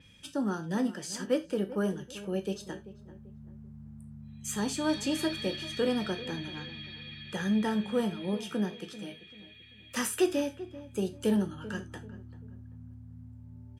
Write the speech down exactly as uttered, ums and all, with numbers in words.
人が何か喋ってる声が聞こえてきた。最初は小さくて聞き取れなかったんだが、だんだん声が大きくなってきて、助けてって言ってるのが分かった。